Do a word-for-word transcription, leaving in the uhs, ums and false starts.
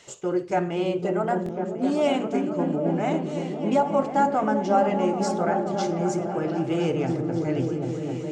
storicamente non avevamo niente in comune, mi ha portato a mangiare nei ristoranti cinesi, quelli veri, anche perché lì